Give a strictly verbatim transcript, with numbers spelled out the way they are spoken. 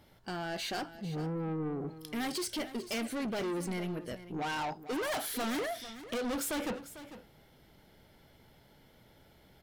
uh, shop. Ooh. And I just kept, everybody was knitting with it. Wow. Isn't that fun? It looks like a